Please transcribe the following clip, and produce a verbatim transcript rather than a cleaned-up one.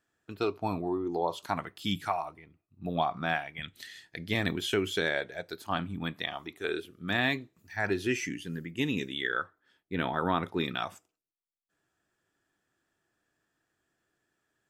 And to the point where we lost kind of a key cog in Mawot Mag. And again, it was so sad at the time he went down because Mag had his issues in the beginning of the year, you know, ironically enough.